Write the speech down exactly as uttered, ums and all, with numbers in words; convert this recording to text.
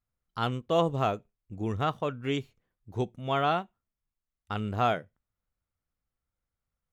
আন্তঃভাগ গুঢ়াসদৃশ ঘোপমাৰা আন্ধাৰ